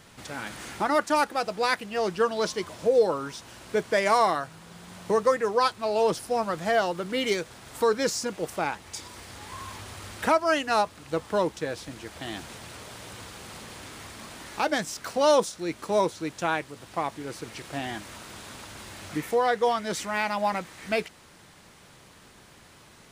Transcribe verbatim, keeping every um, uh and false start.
time. I want to talk about the black and yellow journalistic whores that they are, who are going to rot in the lowest form of hell, the media, for this simple fact. Covering up the protests in Japan. I've been closely, closely tied with the populace of Japan. Before I go on this rant, I want to make